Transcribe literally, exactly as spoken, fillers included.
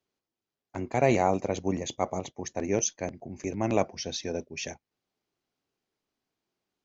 Encara hi ha altres butlles papals posteriors que en confirmen la possessió de Cuixà.